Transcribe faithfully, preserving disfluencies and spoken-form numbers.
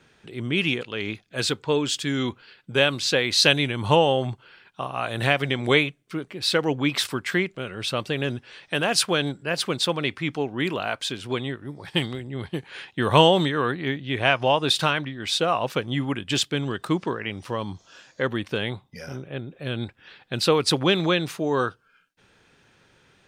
immediately, as opposed to them, say, sending him home uh, and having him wait several weeks for treatment or something. And and that's when that's when so many people relapse, is when you're when you you're home, you're you, you have all this time to yourself, and you would have just been recuperating from everything. Yeah. And and and, and so it's a win-win for